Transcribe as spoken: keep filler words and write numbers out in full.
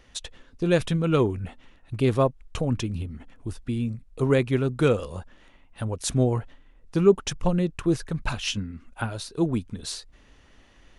They left him alone, and gave up taunting him with being a regular girl, and what's more, they looked upon it with compassion as a weakness.